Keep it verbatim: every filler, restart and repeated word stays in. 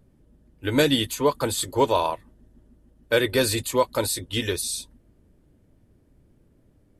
Lmal yettwaqqen seg uḍar, argaz yettwaqqen seg yiles.